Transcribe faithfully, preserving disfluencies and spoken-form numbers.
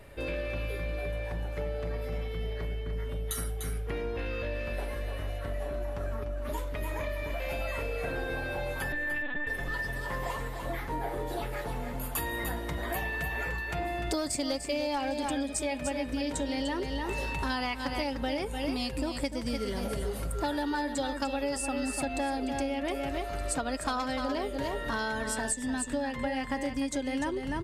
তো ছেলেকে আরো দুটো লুচি একবারে দিয়ে চলে এলাম আর এক হাতে একবারে মেয়েকেও খেতে দিয়ে দিলাম। তাহলে আমার জল খাবারের সমস্যাটা মিটে যাবে, সবারই খাওয়া হয়ে গেলে। আর শাশুড়ি মাকেও একবার এক হাতে দিয়ে চলে এলাম।